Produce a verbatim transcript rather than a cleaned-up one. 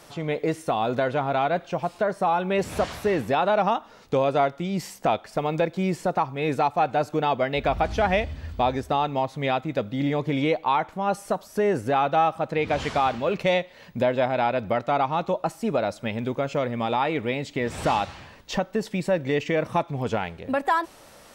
में इस साल दर्जा हरारत चौहत्तर साल में सबसे ज्यादा रहा। दो हज़ार तीस तक समंदर की सतह में इजाफा दस गुना बढ़ने का खदशा है। पाकिस्तान मौसमियाती तब्दीलियों के लिए आठवां सबसे ज्यादा खतरे का शिकार मुल्क है। दर्जा हरारत बढ़ता रहा तो अस्सी बरस में हिंदुकुश और हिमालयी रेंज के साथ छत्तीस फीसद ग्लेशियर खत्म हो जाएंगे।